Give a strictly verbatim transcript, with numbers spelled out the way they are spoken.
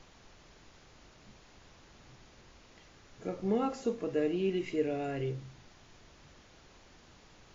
Как Максу подарили Феррари.